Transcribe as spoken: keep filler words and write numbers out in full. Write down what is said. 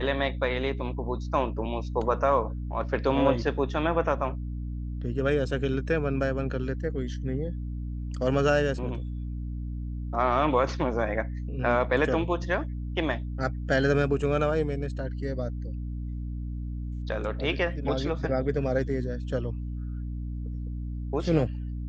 पहले मैं एक पहेली तुमको पूछता हूँ, तुम उसको बताओ, और फिर तुम हाँ भाई, मुझसे पूछो, मैं बताता हूँ। ठीक है भाई, ऐसा खेल लेते हैं, वन बाय वन कर लेते हैं, कोई इशू नहीं है, और मजा आएगा इसमें तो। हम्म, हाँ हाँ, बहुत मजा आएगा। हम्म, अ, पहले तुम चलो। पूछ रहे हो कि मैं? आप पहले तो मैं पूछूंगा ना भाई, मैंने स्टार्ट किया है बात तो। चलो अभी ठीक है, पूछ दिमाग लो फिर। दिमाग भी तुम्हारा ही तेज है, चलो। पूछ लो। सुनो,